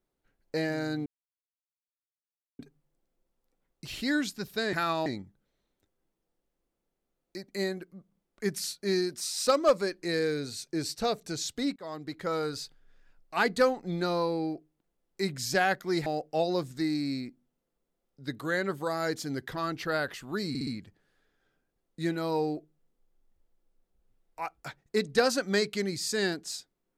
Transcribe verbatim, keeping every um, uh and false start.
And here's the thing, how it, and it's it's some of it is is tough to speak on because I don't know exactly how all of the the grant of rights and the contracts read. You know, I, it doesn't make any sense